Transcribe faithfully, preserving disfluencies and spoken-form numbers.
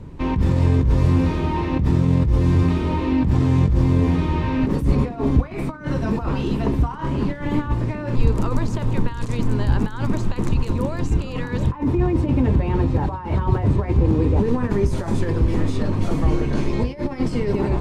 Way further than what we even thought a year and a half ago. You've overstepped your boundaries and the amount of respect you give your skaters. I'm feeling taken advantage of by how much ranking we get. We want to restructure the leadership of roller derby. We are going to